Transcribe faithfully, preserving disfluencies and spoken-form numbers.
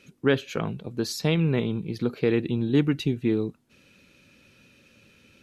restaurant of the same name is located in Libertyville.